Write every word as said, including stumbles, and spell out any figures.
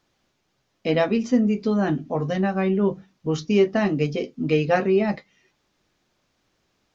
Erabiltzen ditudan ordenagailu guztietan gehigarriak